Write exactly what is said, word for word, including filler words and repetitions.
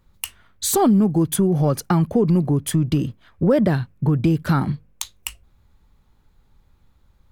Sun no go too hot and cold no go too dey. Weather go dey calm.